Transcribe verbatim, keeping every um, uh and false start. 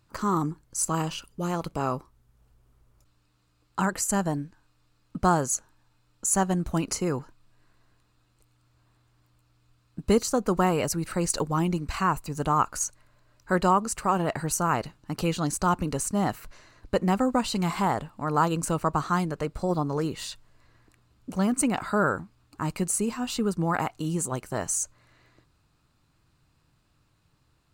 com slash wildbow. Arc seven, Buzz, seven point two. Bitch led the way as we traced a winding path through the docks. Her dogs trotted at her side, occasionally stopping to sniff, but never rushing ahead or lagging so far behind that they pulled on the leash. Glancing at her, I could see how she was more at ease like this.